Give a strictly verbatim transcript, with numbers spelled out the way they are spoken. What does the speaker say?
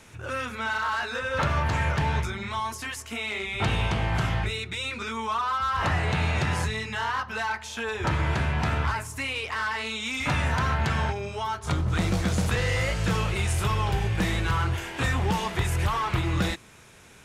Of my love, we're holding monsters king. Me being blue eyes in a black shirt. I stay eyeing you, have no one to blame. Cause the door is open and the wolf is coming.